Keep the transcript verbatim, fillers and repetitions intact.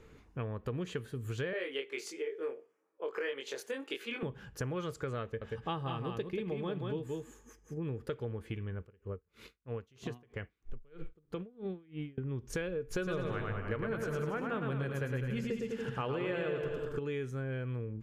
Тому що вже якісь ну, окремі частинки фільму, це можна сказати. Ага, ага ну, такий ну такий момент, момент був, був ну, в такому фільмі, наприклад. О, чи щось ага. таке. Тому і, ну, це, це, це нормально. нормально. Для мене це нормально, мене це не бісить, але от, коли ну,